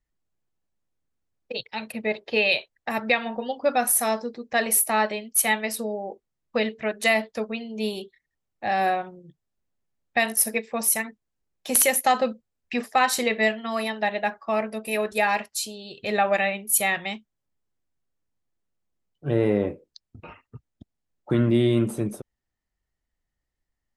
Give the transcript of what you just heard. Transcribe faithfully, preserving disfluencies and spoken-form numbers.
Sì, anche perché abbiamo comunque passato tutta l'estate insieme su quel progetto, quindi ehm, penso che fosse an- che sia stato più facile per noi andare d'accordo che odiarci e lavorare insieme. E quindi in senso